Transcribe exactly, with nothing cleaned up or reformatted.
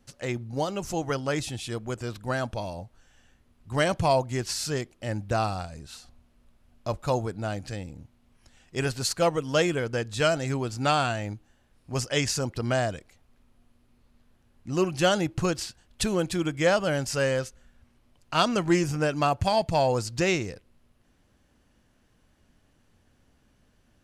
a wonderful relationship with his grandpa. Grandpa gets sick and dies of COVID nineteen. It is discovered later that Johnny, who was nine, was asymptomatic. Little Johnny puts two and two together and says, I'm the reason that my pawpaw is dead.